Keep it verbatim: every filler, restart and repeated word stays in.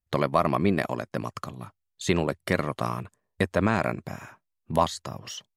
Et ole varma, minne olette matkalla. Sinulle kerrotaan, että määränpää, vastaus,